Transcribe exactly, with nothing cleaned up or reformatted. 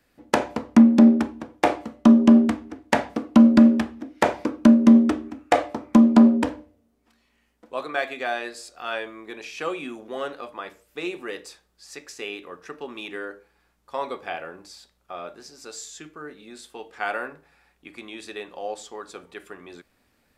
Welcome back, you guys. I'm going to show you one of my favorite six eight or triple meter conga patterns. Uh, this is a super useful pattern. You can use it in all sorts of different music.